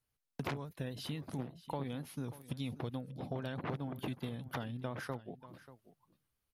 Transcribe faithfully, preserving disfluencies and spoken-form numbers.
最多在新宿高圆寺附近活动，后来活动据点转移到涉谷。